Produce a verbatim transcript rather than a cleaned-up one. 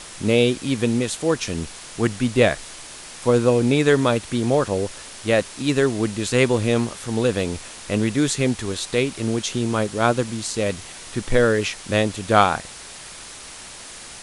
nay, even misfortune, would be death. For though neither might be mortal, yet either would disable him from living, and reduce him to a state in which he might rather be said to perish than to die.